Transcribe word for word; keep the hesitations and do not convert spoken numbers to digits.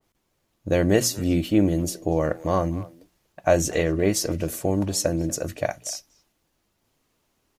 Their myths view humans, or "man", as a race of deformed descendants of cats.